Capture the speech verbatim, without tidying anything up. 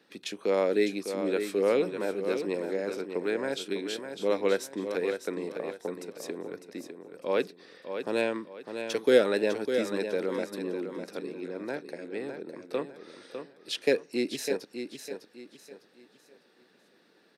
Picsuk a régit újra föl, mert hogy ez milyen gáz, vagy problémás, végülis valahol ezt mintha érteni a koncepció mögötti agy, hanem csak olyan legyen, hogy tíz méterről meg tudja úgy, mintha régi lenne, kb. Vagy nem tudom. És iszonyat